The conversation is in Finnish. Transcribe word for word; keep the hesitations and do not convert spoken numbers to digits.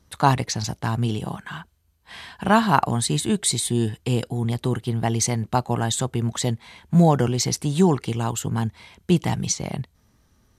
kahdeksansataa miljoonaa. Raha on siis yksi syy E U:n ja Turkin välisen pakolaissopimuksen muodollisesti julkilausuman pitämiseen.